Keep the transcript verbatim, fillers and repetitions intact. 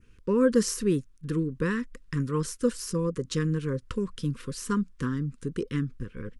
All the suite drew back, and Rostov saw the general talking for some time to the emperor.